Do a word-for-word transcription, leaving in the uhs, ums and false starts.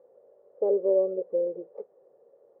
salvo donde se indique.